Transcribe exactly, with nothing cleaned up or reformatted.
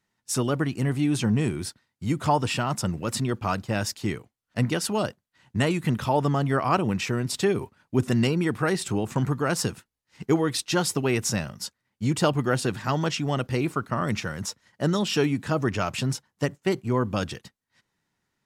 Celebrity interviews or news, you call the shots on what's in your podcast queue. And guess what? Now you can call them on your auto insurance too with the Name Your Price tool from Progressive. It works just the way it sounds. You tell Progressive how much you want to pay for car insurance, and they'll show you coverage options that fit your budget.